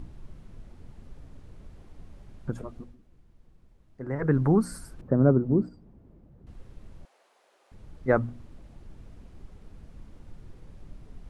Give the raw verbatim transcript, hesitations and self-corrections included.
اتفضل. اللي هي بالبوس، تعملها بالبوس. يلا.